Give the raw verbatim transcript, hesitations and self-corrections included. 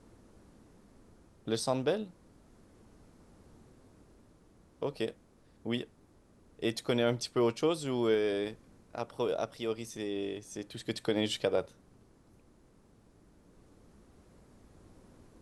Le Sandbell? Ok. Oui. Et tu connais un petit peu autre chose ou euh, a, pro- a priori c'est c'est tout ce que tu connais jusqu'à date?